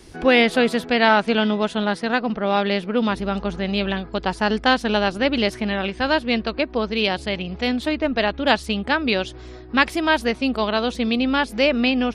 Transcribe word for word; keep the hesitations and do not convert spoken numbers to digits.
Pues hoy se espera cielo nuboso en la sierra con probables brumas y bancos de niebla en cotas altas, heladas débiles generalizadas, viento que podría ser intenso y temperaturas sin cambios, máximas de cinco grados y mínimas de menos